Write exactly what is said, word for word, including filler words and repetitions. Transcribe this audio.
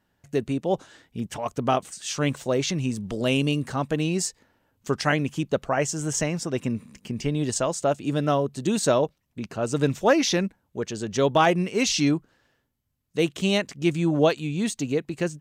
people. He talked about shrinkflation. He's blaming companies for trying to keep the prices the same so they can continue to sell stuff, even though to do so, because of inflation, which is a Joe Biden issue, they can't give you what you used to get because